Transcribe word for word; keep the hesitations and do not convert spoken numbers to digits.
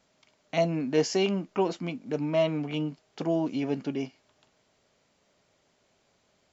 And the saying clothes make the man ring true even today